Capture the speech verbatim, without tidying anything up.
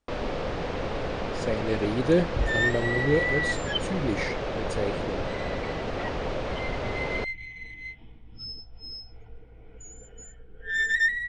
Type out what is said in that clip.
Seine Rede kann man nur als zynisch bezeichnen.